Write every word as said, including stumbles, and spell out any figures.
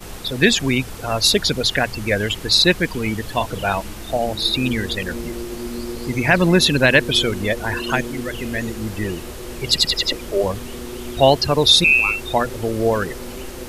So this week, uh, six of us got together specifically to talk about Paul Senior's interview. If you haven't listened to that episode yet, I highly recommend that you do. It's for Paul Tuttle Senior, Heart of a Warrior.